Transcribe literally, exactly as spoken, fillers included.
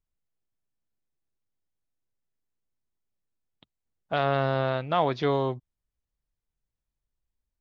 呃，那我就